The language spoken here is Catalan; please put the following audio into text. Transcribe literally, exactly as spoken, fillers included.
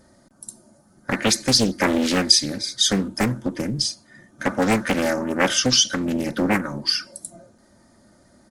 Aquestes intel·ligències són tan potents que poden crear universos en miniatura nous.